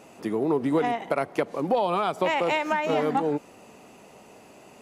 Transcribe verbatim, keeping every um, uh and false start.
Uno di quelli eh. per acchiappare. Buono, eh, sto eh, per... eh, ma io... eh, buon...